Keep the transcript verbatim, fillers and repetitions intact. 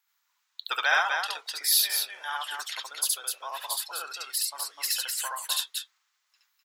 The battle took place soon after the commencement of hostilities on the Eastern Front.